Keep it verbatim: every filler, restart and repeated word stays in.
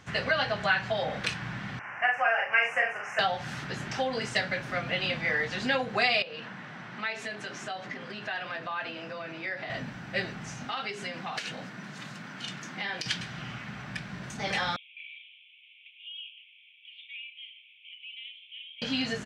that we're like a black hole. That's why, like, my sense of self is totally separate from any of yours. There's no way my sense of self can leap out of my body and go into your head. It's obviously impossible. And, and um, he uses